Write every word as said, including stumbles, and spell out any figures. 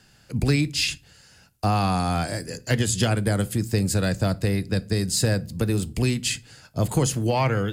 bleach. Uh, I just jotted down a few things that I thought they that they'd said, but it was bleach. Of course, water.